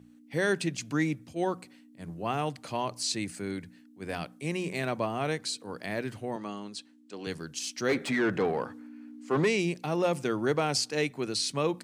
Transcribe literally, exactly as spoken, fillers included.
heritage breed pork, and wild-caught seafood without any antibiotics or added hormones, delivered straight to your door. For me, I love their ribeye steak with a smoke